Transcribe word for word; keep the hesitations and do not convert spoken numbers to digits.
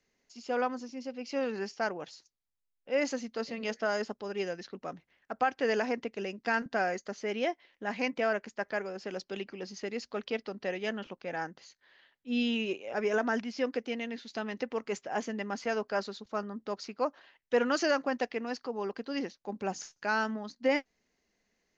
Si, si hablamos de ciencia ficción, es de Star Wars. Esa situación ya está desapodrida, discúlpame. Aparte de la gente que le encanta esta serie, la gente ahora que está a cargo de hacer las películas y series, cualquier tontero, ya no es lo que era antes. Y había la maldición que tienen es justamente porque est- hacen demasiado caso a su fandom tóxico, pero no se dan cuenta que no es como lo que tú dices, complazcamos,